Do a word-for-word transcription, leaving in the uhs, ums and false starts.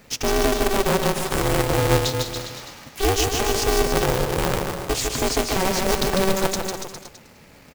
Steuere über die Freiheit. Wir sprechen. Ich spreche gleich mit Ihnen.